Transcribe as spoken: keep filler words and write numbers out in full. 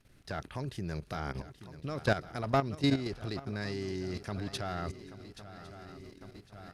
จากท้องถิ่นต่างๆนอกจากอัลบั้มที่ผลิตในกัมพูชา